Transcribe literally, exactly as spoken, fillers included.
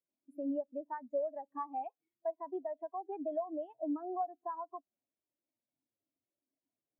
से ही अपने साथ जोड़ रखा है, पर सभी दर्शकों के दिलों में उमंग और उत्साह को